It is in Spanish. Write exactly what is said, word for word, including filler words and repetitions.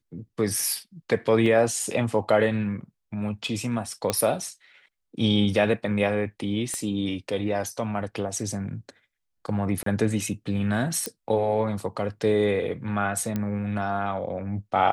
pues te podías enfocar en muchísimas cosas y ya dependía de ti si querías tomar clases en como diferentes disciplinas o enfocarte más en una o un par.